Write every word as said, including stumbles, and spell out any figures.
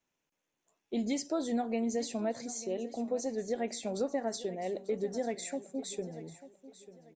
Il dispose d'une organisation matricielle composée de directions opérationnelles et de directions fonctionnelles.